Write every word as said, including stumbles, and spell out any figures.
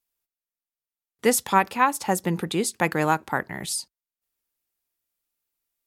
This podcast has been produced by Greylock Partners.